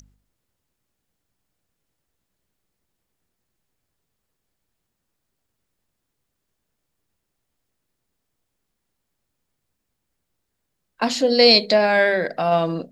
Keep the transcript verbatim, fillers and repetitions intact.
আসলে এটার